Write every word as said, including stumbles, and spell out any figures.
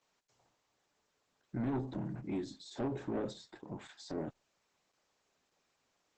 Milton is southwest of Sarasota.